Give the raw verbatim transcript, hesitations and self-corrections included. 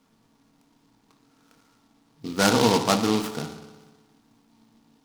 Здорово, подружка.